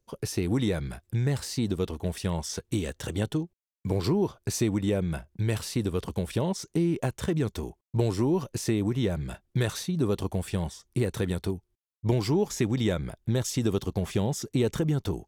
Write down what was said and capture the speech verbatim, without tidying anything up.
c'est William. Merci de votre confiance et à très bientôt. Bonjour, c'est William. Merci de votre confiance et à très bientôt. Bonjour, c'est William. Merci de votre confiance et à très bientôt. Bonjour, c'est William. Merci de votre confiance et à très bientôt.